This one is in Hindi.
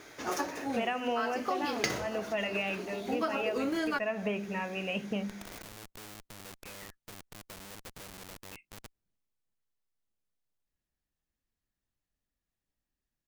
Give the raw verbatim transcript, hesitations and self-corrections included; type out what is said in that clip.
मेरा मोमोज से ना मन उखड़ गया एकदम कि भाई अब इसकी तरफ देखना भी नहीं है।